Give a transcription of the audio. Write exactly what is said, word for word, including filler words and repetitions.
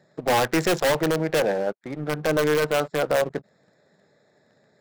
तो गुवाहाटी से सौ किलोमीटर है यार, तीन घंटा लगेगा ज्यादा से ज्यादा और कितना।